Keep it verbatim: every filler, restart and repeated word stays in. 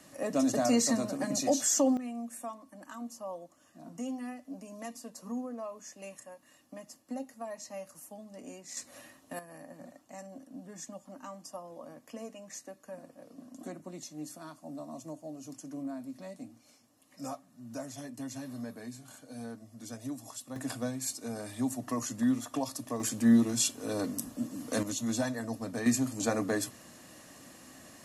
Het, dan is, het is een, dat dat een is. opsomming van een aantal ja. dingen die met het roerloos liggen, met de plek waar zij gevonden is. Uh, en dus nog een aantal uh, kledingstukken. Kun je de politie niet vragen om dan alsnog onderzoek te doen naar die kleding? Nou, daar zijn, daar zijn we mee bezig. Uh, er zijn heel veel gesprekken geweest, uh, heel veel procedures, klachtenprocedures. Uh, en we, we zijn er nog mee bezig. We zijn ook bezig